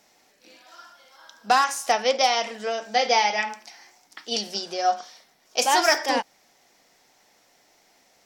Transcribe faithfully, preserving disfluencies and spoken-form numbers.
Basta vederlo, vedere il video e Basta. soprattutto